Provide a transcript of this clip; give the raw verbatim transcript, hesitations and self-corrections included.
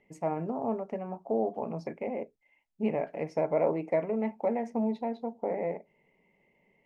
Pensaban, no, no tenemos cupo, no sé qué. Mira, o sea, para ubicarle una escuela a ese muchacho fue,